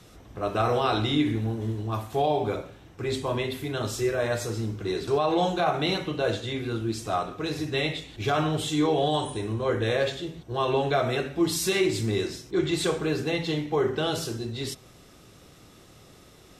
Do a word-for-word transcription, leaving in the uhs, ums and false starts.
para dar um alívio, uma folga, principalmente financeira, a essas empresas. O alongamento das dívidas do Estado. O presidente já anunciou ontem no Nordeste um alongamento por seis meses. Eu disse ao presidente a importância de